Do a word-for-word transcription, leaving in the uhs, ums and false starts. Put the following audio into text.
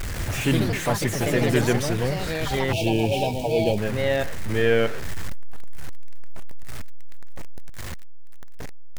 film, enfin c'est c'était une deuxième saison. J'ai regardé. Mais, euh... mais euh...